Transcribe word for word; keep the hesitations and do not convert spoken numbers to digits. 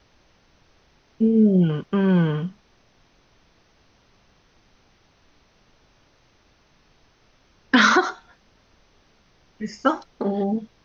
음, 음. 그랬어? 어.